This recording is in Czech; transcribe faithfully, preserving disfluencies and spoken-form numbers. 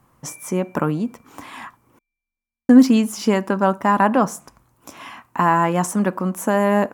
si je projít. Musím říct, že je to velká radost. A já jsem dokonce